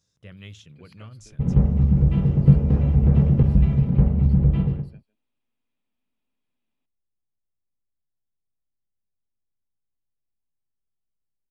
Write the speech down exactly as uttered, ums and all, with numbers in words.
Damnation, what nonsense.